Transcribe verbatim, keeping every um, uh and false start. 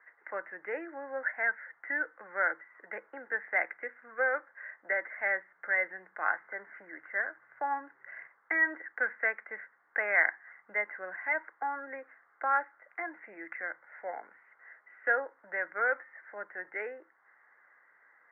For today we will have two verbs, the imperfective verb that has present, past and future forms, and perfective pair that will have only past and future forms. So the verbs for today